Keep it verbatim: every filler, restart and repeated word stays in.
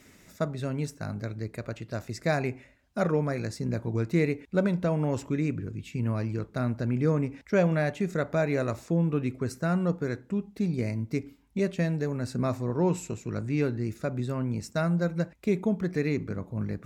fabbisogni standard e capacità fiscali. A Roma il sindaco Gualtieri lamenta uno squilibrio vicino agli ottanta milioni, cioè una cifra pari all'affondo di quest'anno per tutti gli enti, e accende un semaforo rosso sull'avvio dei fabbisogni standard che completerebbero con le